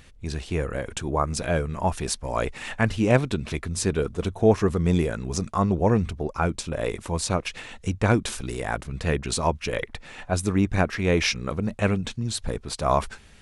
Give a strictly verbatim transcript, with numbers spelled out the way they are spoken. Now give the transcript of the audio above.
He's a hero to one's own office boy, and he evidently considered that a quarter of a million was an unwarrantable outlay for such a doubtfully advantageous object as the repatriation of an errant newspaper staff.